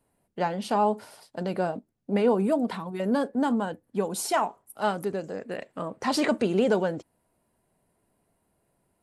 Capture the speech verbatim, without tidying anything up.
燃烧呃那个没有用糖原那那么有效。呃，对对对对，嗯，它是一个比例的问题。